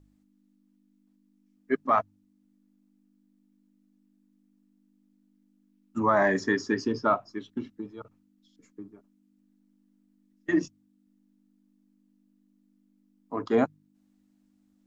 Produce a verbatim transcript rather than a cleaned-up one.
Je sais pas. Ouais, c'est c'est- c'est ça, c'est ce que je peux dire. Ce que je peux dire. Et- Ok.